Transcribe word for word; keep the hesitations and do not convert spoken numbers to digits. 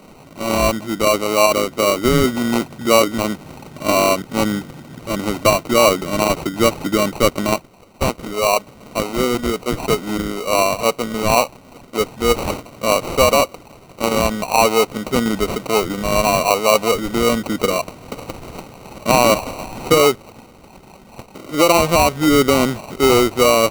Um, he does a lot of uh, this and this does on, um, in, in his backyard, and I suggest you go and check him out. Check it out. I really do think that you, uh, helping me out with this, uh, setup, and um, I will continue to support you, man. I, I love what you're doing, keep it up. Uh, so, what I'll talk to you then is, uh,